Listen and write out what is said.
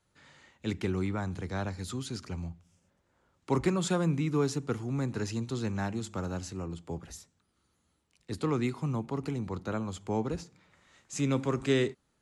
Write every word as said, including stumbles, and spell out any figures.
El que lo iba a entregar a Jesús exclamó: ¿por qué no se ha vendido ese perfume en trescientos denarios para dárselo a los pobres? Esto lo dijo no porque le importaran los pobres, sino porque